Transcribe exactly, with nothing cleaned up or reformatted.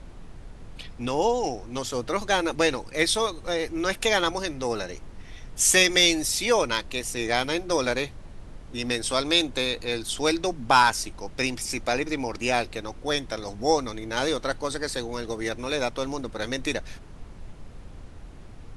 No, nosotros ganamos, bueno, eso eh, no es que ganamos en dólares. Se menciona que se gana en dólares y mensualmente el sueldo básico, principal y primordial, que no cuentan los bonos ni nada de otras cosas que según el gobierno le da a todo el mundo, pero es mentira.